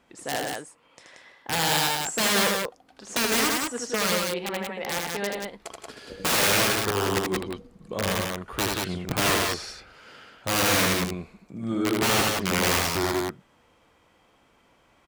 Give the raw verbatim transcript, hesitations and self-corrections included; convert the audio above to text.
says. Uh, so, so that's the story. Do you have anything to add to it? Uh, Christian Palace. Um, the